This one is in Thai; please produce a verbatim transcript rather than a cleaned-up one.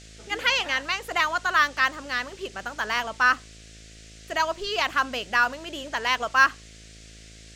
งั้นถ้าอย่างนั้นแม่งแสดงว่าตารางการทำงานแม่งผิดมาตั้งแต่แรกแล้วปะแสดงว่าพี่อะทำเบรกดาวน์แม่งไม่ดีตั้งแต่แรกแล้วปะ